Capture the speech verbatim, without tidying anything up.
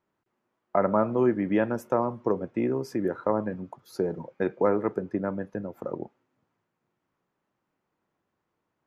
Armando y Viviana estaban prometidos y viajaban en un crucero, el cual repentinamente naufragó.